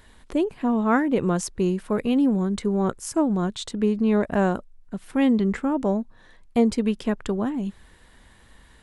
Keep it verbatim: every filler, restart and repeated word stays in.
Think how hard it must be for anyone to want so much to be near a, a friend in trouble and to be kept away.